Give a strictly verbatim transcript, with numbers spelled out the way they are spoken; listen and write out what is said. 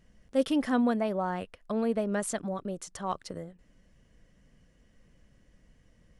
They can come when they like, only they mustn't want me to talk to them.